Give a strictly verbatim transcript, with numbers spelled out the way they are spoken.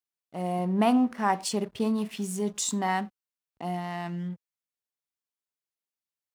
męka, cierpienie fizyczne,